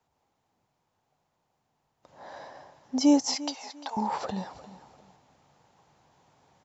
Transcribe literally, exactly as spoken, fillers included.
детские туфли